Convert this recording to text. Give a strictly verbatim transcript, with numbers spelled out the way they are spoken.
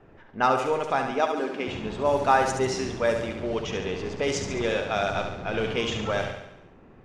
Now, if you want to find the other location as well, guys, this is where the orchard is. It's basically a, a, a location where